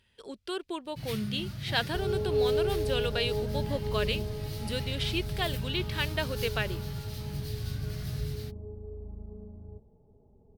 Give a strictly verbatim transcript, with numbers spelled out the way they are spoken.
উত্তর পূর্ব কোণটি সাধারণত মনোরম জলবায়ু উপভোগ করে, যদিও শীতকালগুলি ঠান্ডা হতে পারে।